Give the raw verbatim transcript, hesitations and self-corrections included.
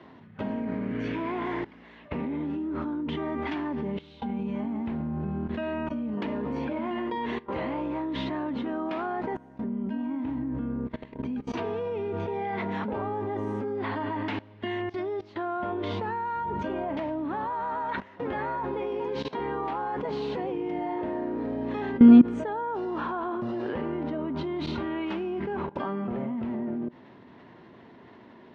你走后，绿洲只是一个谎言。